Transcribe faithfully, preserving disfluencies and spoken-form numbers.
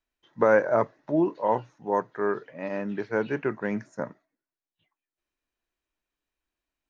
by a pool of water and decided to drink some.